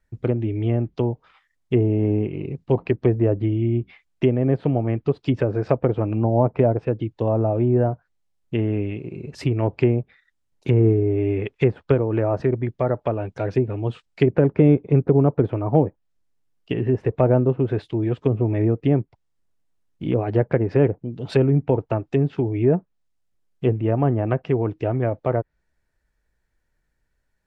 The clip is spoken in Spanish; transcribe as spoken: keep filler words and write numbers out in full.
emprendimiento, eh, porque pues de allí tienen esos momentos, quizás esa persona no va a quedarse allí toda la vida, eh, sino que eh, eso, pero le va a servir para apalancarse, digamos, ¿qué tal que entre una persona joven que se esté pagando sus estudios con su medio tiempo y vaya a crecer? Entonces lo importante en su vida, el día de mañana que voltea a mirar para